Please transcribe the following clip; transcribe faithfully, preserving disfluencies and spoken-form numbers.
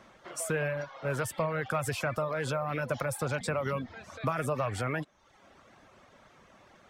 zespoły klasy światowej, że one te proste rzeczy robią bardzo dobrze. My